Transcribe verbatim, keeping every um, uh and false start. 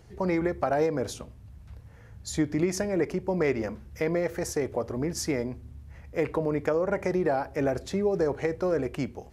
disponible para Emerson. Si utilizan el equipo Meriam M F C cuatro mil cien, el comunicador requerirá el archivo de objeto del equipo.